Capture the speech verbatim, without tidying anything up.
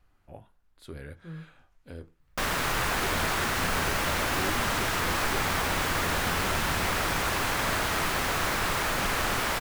Ja, så är det. Mm. Eh.